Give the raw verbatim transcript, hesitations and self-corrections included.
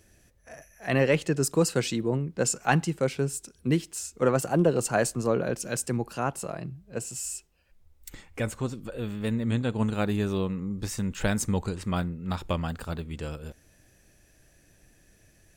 eine rechte Diskursverschiebung, dass Antifaschist nichts oder was anderes heißen soll als, als Demokrat sein. Es ist ganz kurz, wenn im Hintergrund gerade hier so ein bisschen Transmucke ist, mein Nachbar meint gerade wieder